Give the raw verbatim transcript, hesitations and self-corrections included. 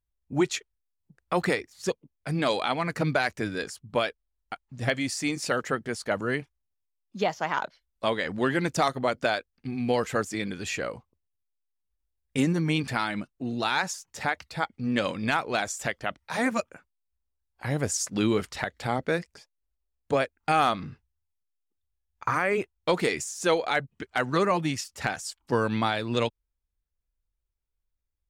Which, okay, so no, I want to come back to this, but have you seen Star Trek Discovery? Yes, I have. Okay, we're going to talk about that more towards the end of the show. In the meantime, last tech top, no, not last tech top. I have a, I have a slew of tech topics, but um, I okay. So I I wrote all these tests for my little